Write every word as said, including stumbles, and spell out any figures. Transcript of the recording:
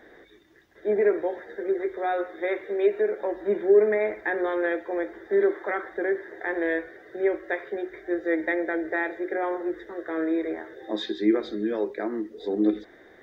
Iedere bocht verlies ik wel vijf meter op die voor mij en dan uh, kom ik puur op kracht terug en uh, niet op techniek. Dus uh, ik denk dat ik daar zeker wel nog iets van kan leren. Ja. Als je ziet wat ze nu al kan zonder